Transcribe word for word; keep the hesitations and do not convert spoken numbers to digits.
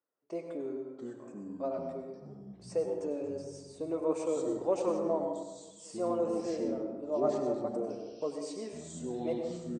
Dès que, Dès que, voilà, que cette, euh, ce nouveau cho- gros changement, si on le fait, euh, il aura des impacts positifs, mais